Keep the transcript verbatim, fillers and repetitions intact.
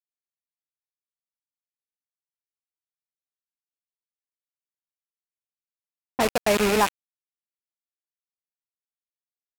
ใครจะไปรู้ล่ะ